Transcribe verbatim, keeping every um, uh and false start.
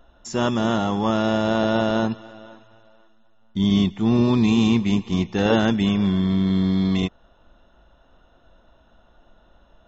السماوات ائتوني بكتاب من